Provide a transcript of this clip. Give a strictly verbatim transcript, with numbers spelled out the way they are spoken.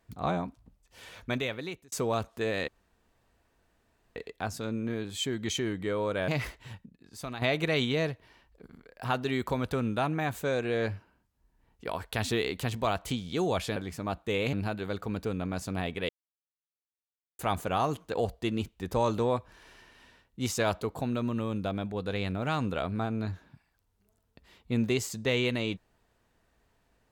Ja, ja. Men det är väl lite så att eh, alltså nu tjugo tjugo och det, såna här grejer hade du ju kommit undan med för eh, ja, kanske, kanske bara tio år sedan liksom, att det hade väl kommit undan med såna här grejer. Framförallt åttio-nittiotal, då gissar jag att då kom de nog undan med både det ena och det andra. Men in this day and age